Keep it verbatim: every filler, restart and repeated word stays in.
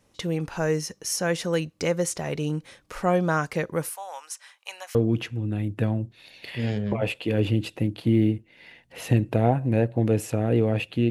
to impose socially devastating pro-market reforms in the... O último, né? Então, eu Hum. acho que a gente tem que sentar, né, conversar. Eu acho que